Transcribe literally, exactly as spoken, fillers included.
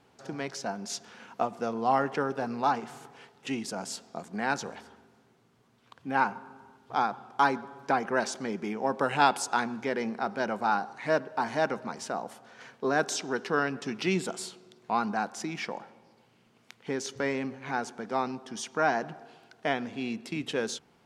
to make sense of the larger-than-life Jesus of Nazareth. Now, uh, I digress maybe, or perhaps I'm getting a bit of a head ahead of myself. Let's return to Jesus on that seashore. His fame has begun to spread, and he teaches